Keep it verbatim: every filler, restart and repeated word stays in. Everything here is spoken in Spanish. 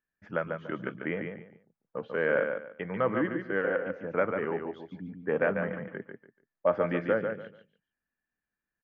la noción del tiempo. O sea, en un abrir y cerrar de ojos, literalmente, pasan diez años.